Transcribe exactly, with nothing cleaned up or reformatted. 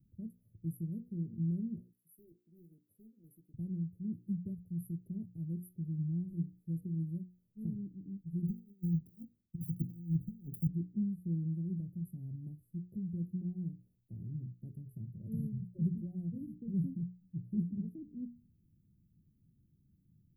proche. Et c'est vrai que même, tu sais, oui, j'ai pris, mais c'était pas non plus hyper conséquent avec ce que j'ai mangé. Tu vois ce que je veux dire? Enfin, mmh. j'ai vu des résultats, mais c'était pas non plus un truc de ouf. Je me disais, oui, d'accord, ça a marché complètement. Enfin, non, pas tant que ça. Pour être mmh. avec toi. En fait,